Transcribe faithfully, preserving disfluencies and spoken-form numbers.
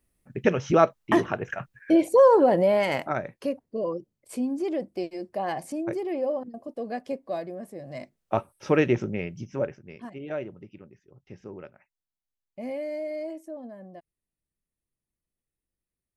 手のしわっていうあ、派ですか？で、そうはね、はい。結構信じるっていうか、信はい。じるようなことが結構ありますよね。あ、それですね、実はですね、はい。エーアイ でもできるんですよ、手相占い。えー、そうなんだ。